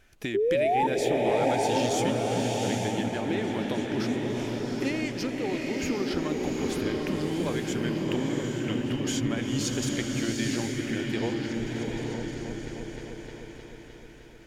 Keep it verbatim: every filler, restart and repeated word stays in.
Tes pérégrinations dans la Massy, j'y suis, avec Daniel Bermé ou un temps de pochon. Et je te retrouve sur le chemin de Compostelle, toujours avec ce même ton de douce malice respectueux des gens que tu interroges.